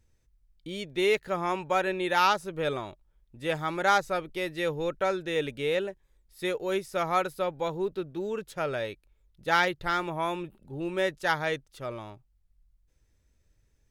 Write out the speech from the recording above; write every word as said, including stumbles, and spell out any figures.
ई देखि हम बड़ निराश भेलहुँ जे हमरासभकेँ जे होटल देल गेल से ओहि सहरसँ बहुत दूर छलैक जाहिठाम हम घुमय चाहैत छलहुँ।